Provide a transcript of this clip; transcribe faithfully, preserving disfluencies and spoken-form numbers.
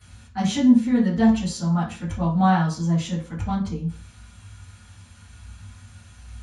I shouldn't fear the Duchess so much for twelve miles as I should for twenty.